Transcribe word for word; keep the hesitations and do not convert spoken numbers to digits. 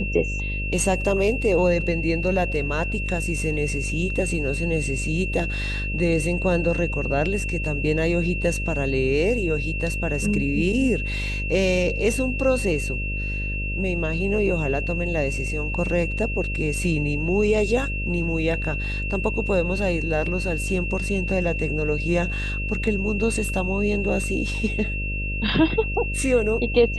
Yes. Exactamente, o dependiendo la temática, si se necesita, si no se necesita, de vez en cuando recordarles que también hay hojitas para leer y hojitas para Ujú. escribir. Eh, es un proceso, me imagino, y ojalá tomen la decisión correcta, porque sí, ni muy allá ni muy acá. Tampoco podemos aislarlos al cien por ciento de la tecnología, porque el mundo se está moviendo así, ¿sí o no? Y que